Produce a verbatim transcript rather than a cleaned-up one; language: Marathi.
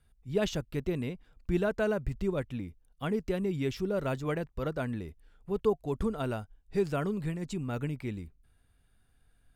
या शक्यतेने पिलाताला भीती वाटली आणि त्याने येशूला राजवाड्यात परत आणले व तो कोठून आला हे जाणून घेण्याची मागणी केली.